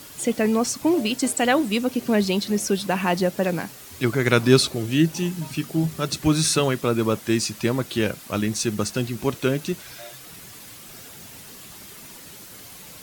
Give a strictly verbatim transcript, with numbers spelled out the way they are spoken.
aceitar o nosso convite e estar ao vivo aqui com a gente no estúdio da Rádio Paraná. Eu que agradeço o convite e fico à disposição aí para debater esse tema que é, além de ser bastante importante,